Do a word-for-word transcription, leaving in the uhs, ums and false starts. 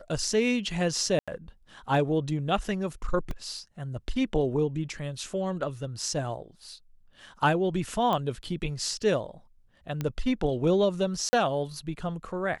A sage has said, "I will do nothing of purpose, and the people will be transformed of themselves. I will be fond of keeping still, and the people will of themselves become correct."